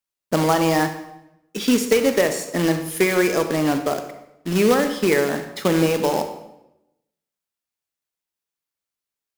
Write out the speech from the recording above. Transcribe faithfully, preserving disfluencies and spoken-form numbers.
the millennia. He stated this in the very opening of the book. You are here to enable